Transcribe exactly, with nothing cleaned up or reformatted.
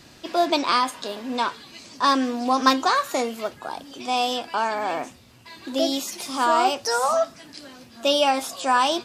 People have been asking, no, um, what my glasses look like. They are these types. They are striped.